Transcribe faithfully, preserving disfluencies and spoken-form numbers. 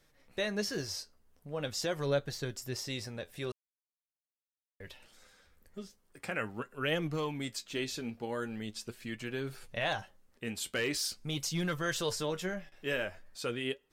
Ben, this is one of several episodes this season that feels weird. It was kind of R- Rambo meets Jason Bourne meets The Fugitive. Yeah. In space. Meets Universal Soldier. Yeah. So the